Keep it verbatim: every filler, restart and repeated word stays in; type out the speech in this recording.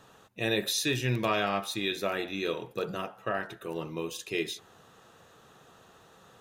An excision biopsy is ideal, but not practical in most cases.